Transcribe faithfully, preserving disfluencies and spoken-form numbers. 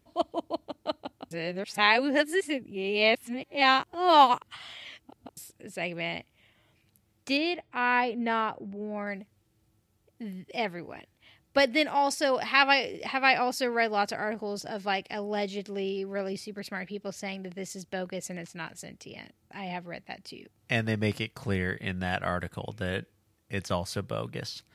segment. Did I not warn everyone? But then also, have I have I also read lots of articles of, like, allegedly really super smart people saying that this is bogus and it's not sentient? I have read that too. And they make it clear in that article that it's also bogus.